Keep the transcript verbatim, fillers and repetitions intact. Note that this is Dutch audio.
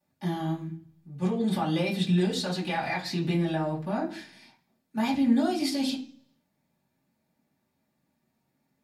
uh, bron van levenslust als ik jou ergens zie binnenlopen. Maar heb je nooit eens dat je